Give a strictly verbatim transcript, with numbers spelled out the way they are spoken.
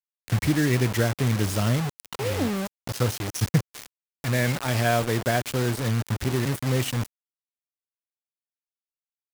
computer-aided drafting and design, mm. associates. And then I have a bachelor's in computer information